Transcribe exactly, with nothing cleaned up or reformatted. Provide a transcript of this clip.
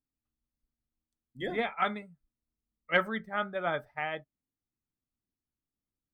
Yeah. Yeah, I mean, every time that I've had